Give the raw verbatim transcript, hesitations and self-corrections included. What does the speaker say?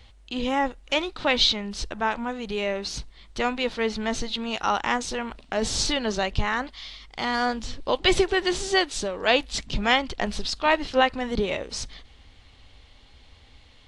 you have any questions about my videos, don't be afraid to message me. I'll answer them as soon as I can. And well, basically this is it. So rate, comment and subscribe if you like my videos.